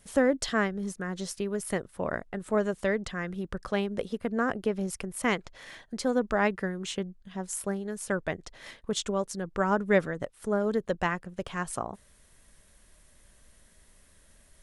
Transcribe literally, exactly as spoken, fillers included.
third time his majesty was sent for, and for the third time he proclaimed that he could not give his consent until the bridegroom should have slain a serpent, which dwelt in a broad river that flowed at the back of the castle.